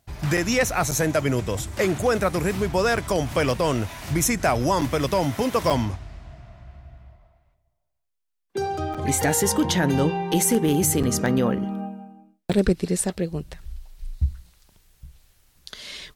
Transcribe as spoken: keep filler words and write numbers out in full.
De diez a sesenta minutos. Encuentra tu ritmo y poder con Pelotón. Visita one pelotón punto com. Estás escuchando S B S en español. Voy a repetir esa pregunta.